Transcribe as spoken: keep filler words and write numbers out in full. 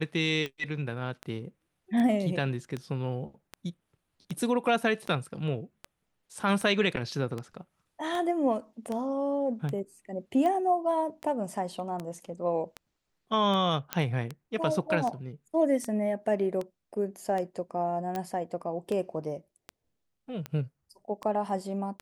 れてるんだなって聞いたはい。んですけど、その、い、いつ頃からされてたんですか？もうさんさいぐらいからしてたとかですか？ああ、でも、どうはい。ですかね。ピアノが多分最初なんですけど、ああ、はいはい。やっぱそっからですよね。そうですね。やっぱりろくさいとかななさいとかお稽古で、うんうん。そこから始まっ